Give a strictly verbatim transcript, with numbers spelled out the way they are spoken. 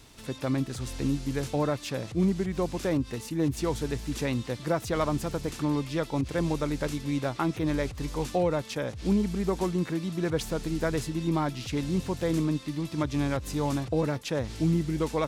perfettamente sostenibile? Ora c'è un ibrido potente, silenzioso ed efficiente grazie all'avanzata tecnologia con tre modalità di guida anche in elettrico. Ora c'è un ibrido con l'incredibile versatilità dei sedili magici e l'infotainment di ultima generazione. Ora c'è un ibrido con la